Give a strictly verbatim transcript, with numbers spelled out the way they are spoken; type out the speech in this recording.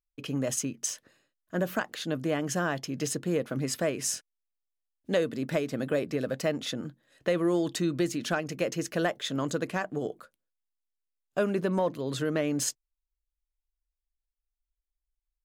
taking their seats, and a fraction of the anxiety disappeared from his face. Nobody paid him a great deal of attention. They were all too busy trying to get his collection onto the catwalk. Only the models remained